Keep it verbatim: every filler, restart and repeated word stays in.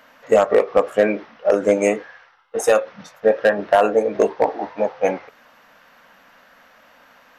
यहाँ पे अपना फ्रेंड डाल देंगे। जैसे आप जितने फ्रेंड डाल देंगे दोस्तों उतने फ्रेंड